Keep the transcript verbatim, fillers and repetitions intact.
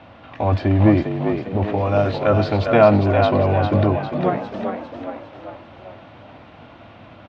on T V. Before that, ever since then, I knew that's what I wanted to do.